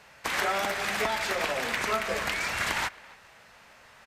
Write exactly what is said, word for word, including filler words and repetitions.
John Gacho, trumpet.